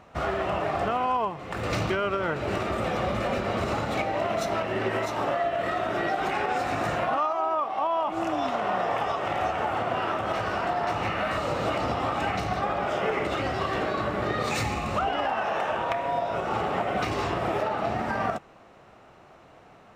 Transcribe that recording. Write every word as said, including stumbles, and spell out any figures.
No! Get out of there.